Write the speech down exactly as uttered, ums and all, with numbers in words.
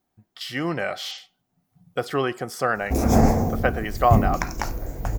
June-ish that's really concerning. The fact that he's gone now.